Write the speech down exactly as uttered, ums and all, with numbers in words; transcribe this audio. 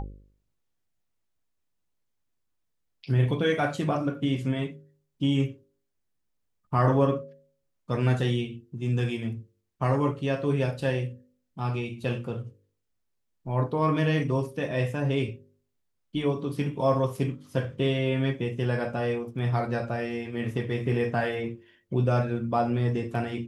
मेरे को तो एक अच्छी बात लगती है इसमें कि हार्ड वर्क करना चाहिए जिंदगी में। हार्ड वर्क किया तो ही अच्छा है आगे चलकर। और तो और मेरा एक दोस्त है, ऐसा है कि वो तो सिर्फ और वो सिर्फ सट्टे में पैसे लगाता है, उसमें हार जाता है, मेरे से पैसे लेता है, उधार बाद में देता नहीं।